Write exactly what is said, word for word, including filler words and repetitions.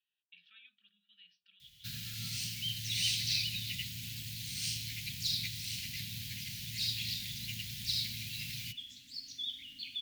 El fallo produjo destrozos.